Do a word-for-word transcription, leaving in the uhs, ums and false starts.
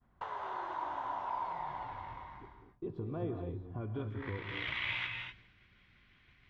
It's amazing how difficult